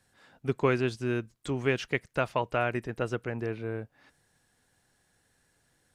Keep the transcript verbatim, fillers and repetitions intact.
de coisas, de, de tu veres o que é que te está a faltar e tentares aprender uh,